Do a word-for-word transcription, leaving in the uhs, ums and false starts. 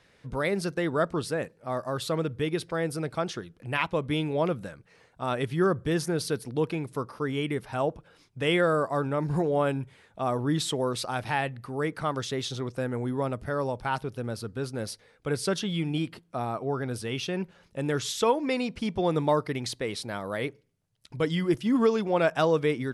Brands that they represent are, are some of the biggest brands in the country, Napa being one of them. Uh, if you're a business that's looking for creative help, they are our number one uh, resource. I've had great conversations with them, and we run a parallel path with them as a business. But it's such a unique uh, organization, and there's so many people in the marketing space now, right? But you, if you really want to elevate your